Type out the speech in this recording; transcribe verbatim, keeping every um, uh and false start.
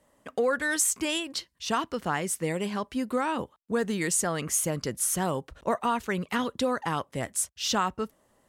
Order stage? Shopify's there to help you grow. Whether you're selling scented soap or offering outdoor outfits, Shopify